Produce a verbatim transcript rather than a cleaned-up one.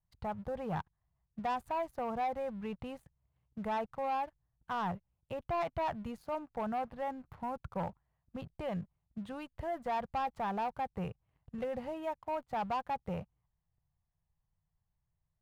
ᱠᱷᱨᱤᱥᱴᱟᱵᱫᱚ ᱨᱮᱭᱟᱜ ᱫᱟᱥᱟᱭ ᱥᱚᱦᱨᱟᱭ ᱨᱮ ᱵᱨᱤᱴᱤᱥ, ᱜᱟᱭᱠᱳᱭᱟᱲ ᱟᱨ ᱮᱴᱟᱜ ᱮᱴᱟᱜ ᱫᱤᱥᱚᱢ ᱯᱚᱱᱚᱛ ᱨᱮᱱ ᱯᱷᱟᱹᱫ ᱠᱚ ᱢᱤᱫᱴᱟᱝ ᱡᱩᱭᱛᱷᱟᱹ ᱡᱟᱨᱯᱟ ᱪᱟᱞᱟᱣ ᱠᱟᱛᱮ ᱞᱟᱹᱲᱦᱟᱹᱭᱤᱭᱟᱹ ᱠᱚ ᱪᱟᱵᱟ ᱠᱟᱛᱮ